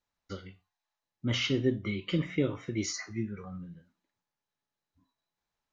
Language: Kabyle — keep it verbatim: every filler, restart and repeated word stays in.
Maca d adday kan fiɣef ad isseḥbiber umdan.